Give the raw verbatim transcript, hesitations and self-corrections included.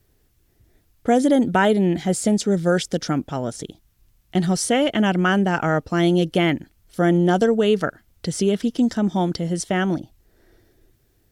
President Biden has since reversed the Trump policy, and Jose and Armanda are applying again for another waiver to see if he can come home to his family.